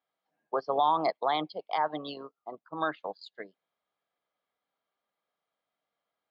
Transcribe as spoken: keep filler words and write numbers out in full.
was along Atlantic Avenue and Commercial Street.